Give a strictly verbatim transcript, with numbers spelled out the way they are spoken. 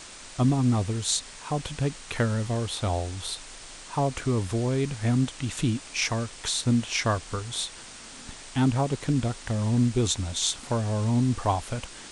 Among others, how to take care of ourselves, how to avoid and defeat sharks and sharpers, and how to conduct our own business for our own profit